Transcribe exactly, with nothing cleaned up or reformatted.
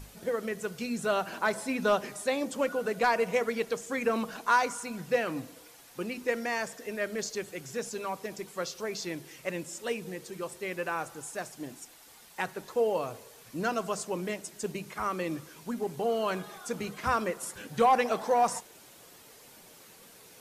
Pyramids of Giza, I see the same twinkle that guided Harriet to freedom. I see them. Beneath their masks and their mischief exists an authentic frustration and enslavement to your standardized assessments. At the core, none of us were meant to be common. We were born to be comets, darting across